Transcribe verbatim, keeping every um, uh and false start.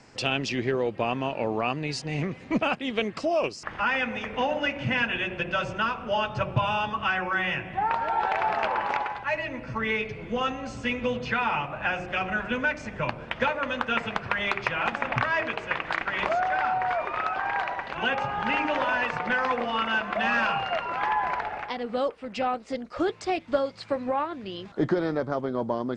Times you hear Obama or Romney's name? Not even close. I am the only candidate that does not want to bomb Iran. I didn't create one single job as governor of New Mexico. Government doesn't create jobs, the private sector creates jobs. Let's legalize marijuana now. And a vote for Johnson could take votes from Romney. It could end up helping Obama